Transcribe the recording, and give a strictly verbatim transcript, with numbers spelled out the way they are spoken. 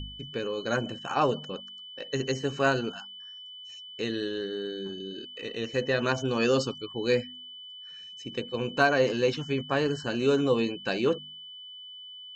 Sí, pero Grand Theft Auto. E- e- ese fue al- el, el G T A más novedoso que jugué. Si te contara, el Age of Empires salió en noventa y ocho.